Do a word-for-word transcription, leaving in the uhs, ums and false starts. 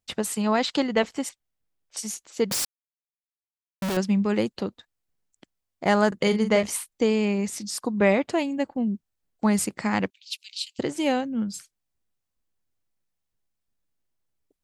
Tipo assim, eu acho que ele deve ter se- se- sido. Deus, me embolei todo. Ela, ele deve ter se descoberto ainda com, com esse cara, porque tipo, ele tinha treze anos.